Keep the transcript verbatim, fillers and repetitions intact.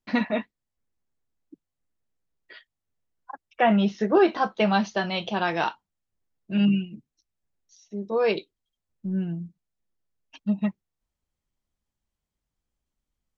確かにすごい立ってましたね、キャラが。うん。すごい。うん。